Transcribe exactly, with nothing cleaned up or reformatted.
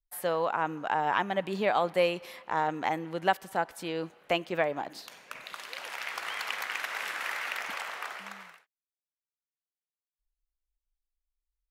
So um, uh, I'm going to be here all day um, and would love to talk to you. Thank you very much.